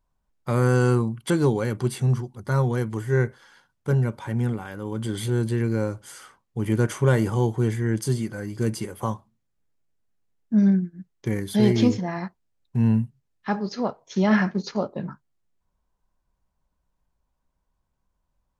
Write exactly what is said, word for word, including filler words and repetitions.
呃，这个我也不清楚，但我也不是奔着排名来的，我只是这个，我觉得出来以后会是自己的一个解放。嗯，对，所以听所以起来嗯。还不错，体验还不错，对吗？